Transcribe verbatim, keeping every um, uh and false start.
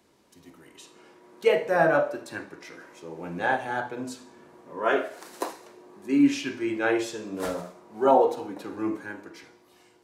degrees. Get that up to temperature. So when that happens, all right, these should be nice and uh, relatively to room temperature.